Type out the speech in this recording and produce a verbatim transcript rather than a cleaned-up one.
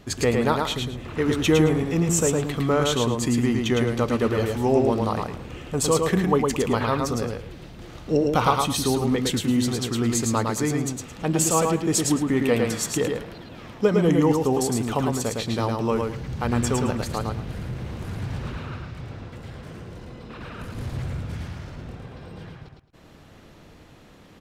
This game in action, it was during an insane commercial on T V during W W F Raw one night, and so I couldn't wait to get my hands on it. Or perhaps you saw the mixed reviews on its release in magazines and decided this would be a game to skip. Let me know your thoughts in the comment section down below, and until next time.